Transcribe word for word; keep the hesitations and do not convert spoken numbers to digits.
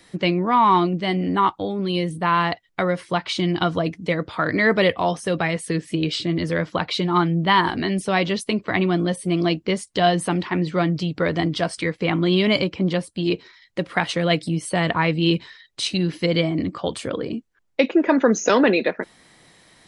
something wrong, then not only is that a reflection of like their partner, but it also by association is a reflection on them. And so I just think for anyone listening, like this does sometimes run deeper than just your family unit. It can just be the pressure, like you said, Ivy, to fit in culturally. It can come from so many different